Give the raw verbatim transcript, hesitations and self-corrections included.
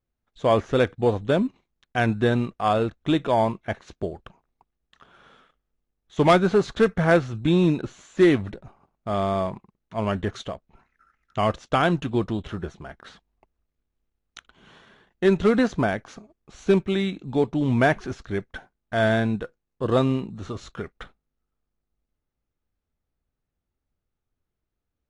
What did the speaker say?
So I'll select both of them and then I'll click on export. So my this script has been saved uh, on my desktop. Now it's time to go to three ds Max. In three ds Max, simply go to Max script and run this script.